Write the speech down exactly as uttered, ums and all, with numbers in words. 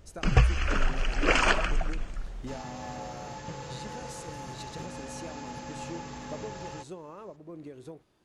Start with il y a je sais pas si siam monsieur, pas bonne guérison hein, pas bonne guérison.